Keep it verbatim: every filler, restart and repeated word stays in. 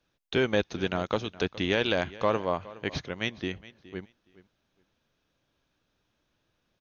Töömeetodina kasutati jälje, karva, ekskremendi või